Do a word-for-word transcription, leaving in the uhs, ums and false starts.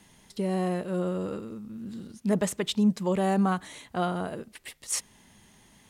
je nebezpečným tvorem a